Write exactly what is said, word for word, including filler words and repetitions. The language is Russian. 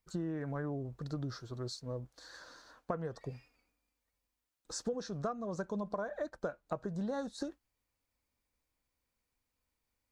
и мою предыдущую, соответственно, пометку. С помощью данного законопроекта определяются